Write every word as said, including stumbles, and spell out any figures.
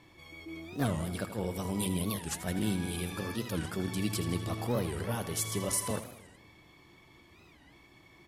Но никакого волнения нет и в помине, и в груди только удивительный покой, радость и восторг.